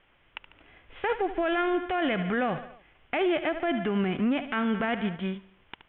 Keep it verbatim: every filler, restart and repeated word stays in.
Seƒoƒo la ŋutɔ le blɔ eye eƒe dome nye aŋgbaɖiɖi.